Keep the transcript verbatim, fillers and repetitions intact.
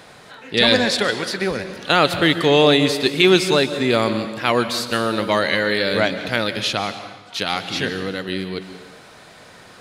Yeah. Tell me that story. What's the deal with it? Oh, it's pretty cool. He used to. He was like the um, Howard Stern of our area, right? Kind of like a shock jockey sure. or whatever you would